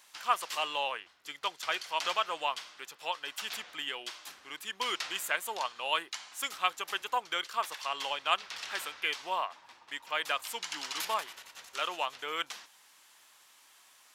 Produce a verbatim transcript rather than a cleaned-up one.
ข้ามสะพานลอยจึงต้องใช้ความระมัดระวังโดยเฉพาะในที่ที่เปลี่ยวหรือที่มืดมีแสงสว่างน้อยซึ่งหากจำเป็นจะต้องเดินข้ามสะพานลอยนั้นให้สังเกตว่ามีใครดักซุ่มอยู่หรือไม่และระหว่างเดิน